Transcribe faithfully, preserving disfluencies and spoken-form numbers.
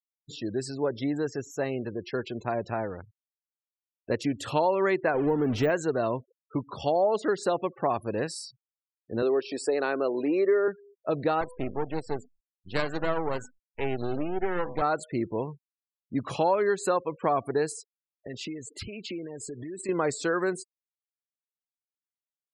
you. This is what Jesus is saying to the church in Thyatira. That you tolerate that woman Jezebel, who calls herself a prophetess. In other words, she's saying, I'm a leader of God's people, just as Jezebel was a leader of God's people. You call yourself a prophetess, and she is teaching and seducing my servants